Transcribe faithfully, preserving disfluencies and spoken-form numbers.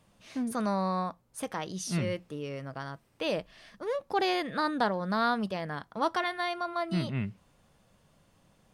うん、その世界一周っていうのがなって、うん、うんこれなんだろうなみたいな分からないままに